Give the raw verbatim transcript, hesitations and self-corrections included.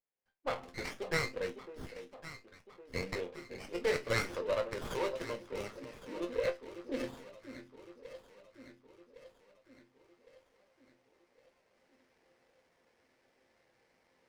Não, porque eu estudei para isso. Entendeu? Eu estudei para isso. Agora a pessoa que não fez estudo é tudo isso.